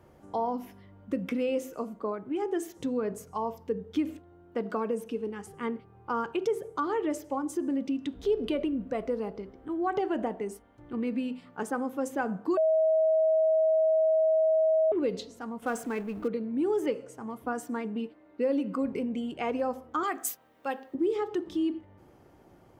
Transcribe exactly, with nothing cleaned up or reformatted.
of the grace of God. We are the stewards of the gift that God has given us, and uh, it is our responsibility to keep getting better at it, you know, whatever that is. You know, maybe uh, some of us are good in language, some of us might be good in music, some of us might be really good in the area of arts, but we have to keep